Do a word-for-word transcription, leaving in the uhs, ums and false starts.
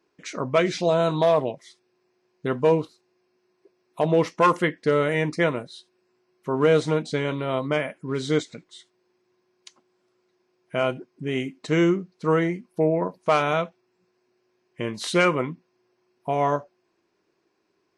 are baseline models. They're both almost perfect uh, antennas for resonance and uh, resistance. Uh, the two, three, four, five, and seven are